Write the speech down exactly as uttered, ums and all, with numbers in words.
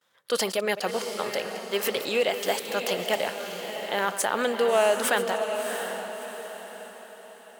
Då tänker jag, men jag tar bort någonting. Det, för det är ju rätt lätt att tänka det. Att säga, men då, då får jag inte.